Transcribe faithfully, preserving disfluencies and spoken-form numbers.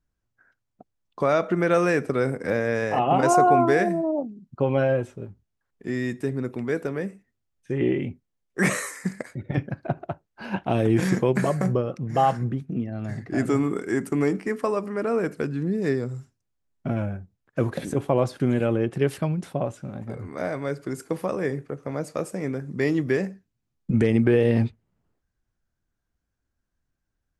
Qual é a primeira letra? É, começa com B Ah, começa. e termina com B também? Sim. Aí ficou baba- babinha, né, E tu, cara? e tu nem que falou a primeira letra, adivinhei, ó. É. É porque se eu falasse a primeira letra ia ficar muito fácil, né, cara? É, mas por isso que eu falei, pra ficar mais fácil ainda. B N B? B N B.